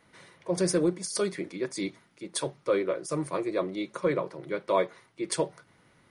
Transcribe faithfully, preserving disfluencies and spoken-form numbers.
國際社會必須團結一致，結束對良心犯嘅任意拘留同虐待，結束